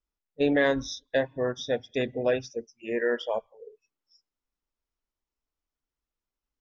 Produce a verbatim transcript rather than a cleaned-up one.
Heyman's efforts have stabilized the theatre's operations.